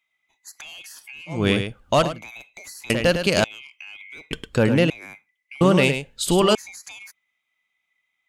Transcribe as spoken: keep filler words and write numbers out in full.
हुए और सेंटर के करने उन्होंने सोलह